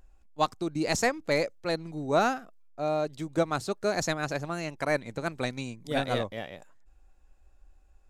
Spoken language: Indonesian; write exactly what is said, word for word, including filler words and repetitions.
waktu di S M P plan gua uh, juga masuk ke S M A S M A yang keren, itu kan planning. Iya, iya, iya.